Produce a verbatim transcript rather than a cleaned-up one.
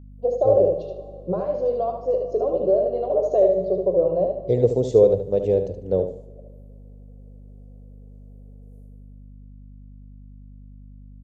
Restaurante. Mas o inox, se não me engano, ele não dá certo no seu fogão, né? Ele não funciona, não adianta, não.